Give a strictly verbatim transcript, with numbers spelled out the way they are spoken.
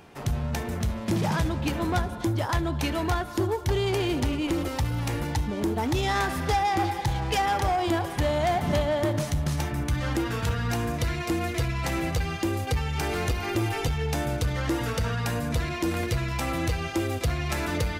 Ya no quiero más, ya no quiero más sufrir. Me engañaste, ¿qué voy a hacer?